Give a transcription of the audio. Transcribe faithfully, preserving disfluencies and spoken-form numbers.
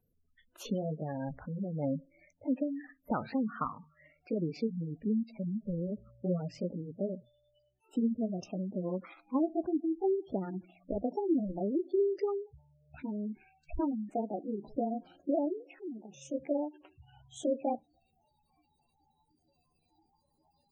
亲爱的朋友们，大家早上好，这里是语冰晨读，我是李贝。今天的晨读来和大家分享我的赞美雷军中他创作的一篇原创的诗歌，诗歌